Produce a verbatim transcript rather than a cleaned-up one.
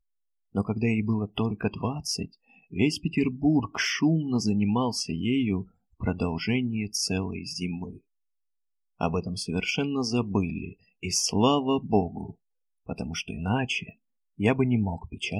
Но когда ей было только двадцать, весь Петербург шумно занимался ею в продолжении целой зимы. Об этом совершенно забыли, и слава Богу, потому что иначе я бы не мог печатать